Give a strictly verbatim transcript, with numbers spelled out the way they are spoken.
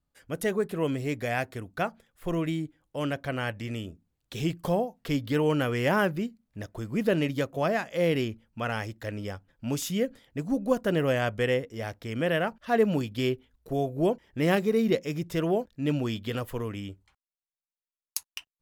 mategwĩkĩrwo mĩhĩnga ya kĩruka, bũrũri ona kana ndini. Kĩhiko kĩingĩrwo na wĩyathi na kwĩguithanĩria kwa aya erĩ marahikania mũciĩ nĩguo ngwatanĩro ya mbere ya kĩmerera harĩ mũingĩ, kwoguo nĩ yagĩrĩire ĩgitĩrwo nĩ mũingĩ na bũrũri.